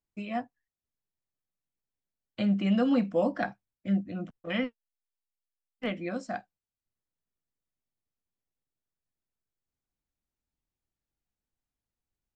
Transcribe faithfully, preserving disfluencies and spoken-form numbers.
Tía, entiendo muy poca. En- Me pone nerviosa.